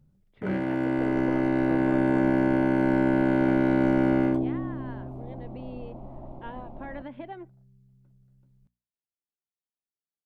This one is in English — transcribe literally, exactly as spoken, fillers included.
Yeah, we're gonna be uh, part of the Hit 'em